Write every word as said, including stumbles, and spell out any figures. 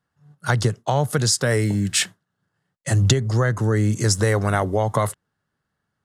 I get off of the stage and Dick Gregory is there when I walk off.